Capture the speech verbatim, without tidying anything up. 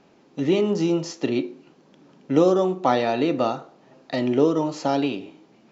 Rienzi Street Lorong Paya Lebar and Lorong Salleh